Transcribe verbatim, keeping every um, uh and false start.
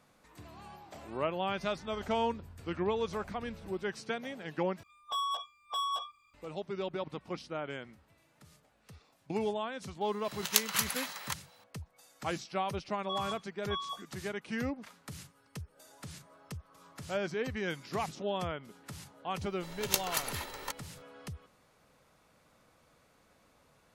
Red Alliance has another cone. The Gorillas are coming with extending and going, but hopefully they'll be able to push that in. Blue Alliance is loaded up with game pieces. Ice Job is trying to line up to get it to get a cube. As Avian drops one onto the midline.